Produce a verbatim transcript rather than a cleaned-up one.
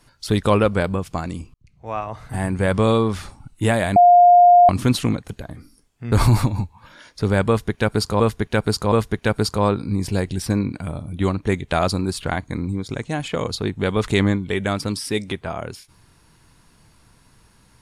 So he called up Vaibhav Pani. Wow. And Vaibhav, yeah, yeah, and conference room at the time. Hmm. So, so Vaibhav picked up his call, picked up his call, picked up his call, and he's like, listen, uh, do you want to play guitars on this track? And he was like, yeah, sure. So Vaibhav came in, laid down some sick guitars.